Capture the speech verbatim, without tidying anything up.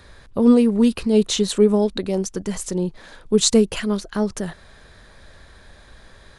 Only weak natures revolt against the destiny which they cannot alter.